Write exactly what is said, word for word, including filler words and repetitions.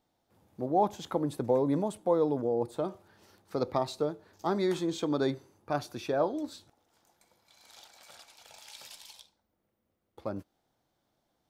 My water's coming to the boil. You must boil the water for the pasta. I'm using some of the pasta shells. Plenty.